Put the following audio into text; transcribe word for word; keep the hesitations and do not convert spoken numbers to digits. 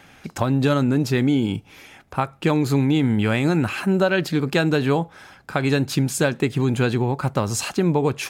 던져넣는 재미. 박경숙님, 여행은 한 달을 즐겁게 한다죠. 가기 전 짐 쌀 때 기분 좋아지고 갔다 와서 사진 보고